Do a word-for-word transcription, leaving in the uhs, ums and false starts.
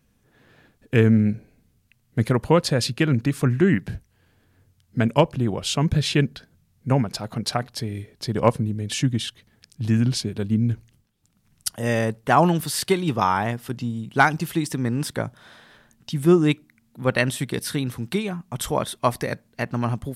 Øhm, men kan du prøve at tage os igennem det forløb, man oplever som patient, når man tager kontakt til, til det offentlige med en psykisk lidelse eller lignende? Øh, der er jo nogle forskellige veje, fordi langt de fleste mennesker, de ved ikke, hvordan psykiatrien fungerer, og tror at ofte, at, at når man har brug